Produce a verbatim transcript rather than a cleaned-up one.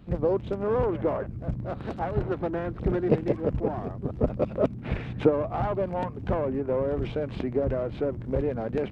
The votes in the Rose Garden. I was the finance committee meeting with quorum. So I've been wanting to call you, though, ever since he got out of subcommittee, and I just